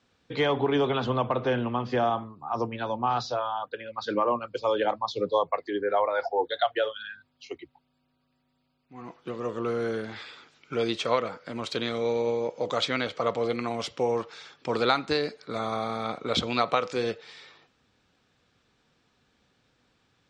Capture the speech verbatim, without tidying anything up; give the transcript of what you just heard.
que ha ocurrido que en la segunda parte el Numancia ha dominado más, ha tenido más el balón, ha empezado a llegar más, sobre todo a partir de la hora de juego. ¿Qué ha cambiado en su equipo? Bueno, yo creo que lo he, lo he dicho ahora. Hemos tenido ocasiones para ponernos por, por delante. La, la segunda parte